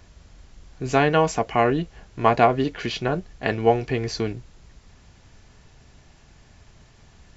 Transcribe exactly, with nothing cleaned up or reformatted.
Zainal Sapari Madhavi Krishnan and Wong Peng Soon